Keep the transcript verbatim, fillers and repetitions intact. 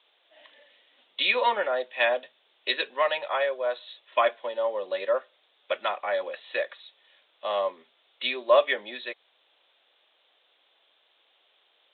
Do you own an iPad? Is it running i O S five point oh or later, but not i O S six? Um, do you love your music?